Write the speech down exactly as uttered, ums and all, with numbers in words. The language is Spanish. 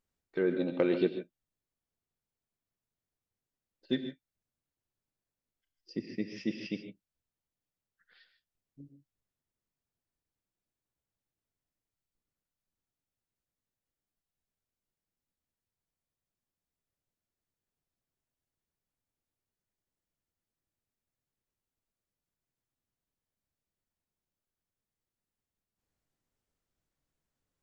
Creo que tienes para elegir. Sí, sí, sí, sí, sí.